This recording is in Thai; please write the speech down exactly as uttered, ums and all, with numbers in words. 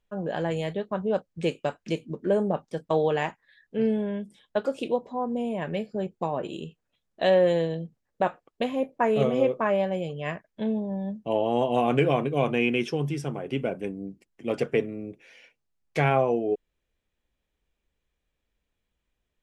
หรืออะไรเงี้ยด้วยความที่แบบเด็กแบบเด็กแบบเริ่มแบบจะโตแล้วอืมแล้วก็คิดว่าพ่อแม่อะไม่เคยปล่อยเออแบบไม่ให้ไปเอไม่ให้ไปออะไรอย่างเงี้ยอืมอ๋ออ๋อนึกออกนึกออกในในช่วงที่สมัยที่แบบยังเราจะเป็นเก้า